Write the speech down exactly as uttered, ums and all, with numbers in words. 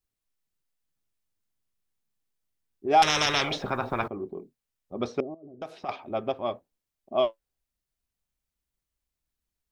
لا لا لا لا، ميسي خد احسن لاعب في البطوله. بس آه، الهداف صح، الهداف اه اه